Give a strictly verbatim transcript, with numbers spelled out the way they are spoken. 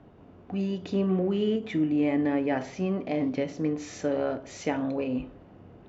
Wee Kim Wee Juliana Yasin and Jasmine Ser Xiang Wei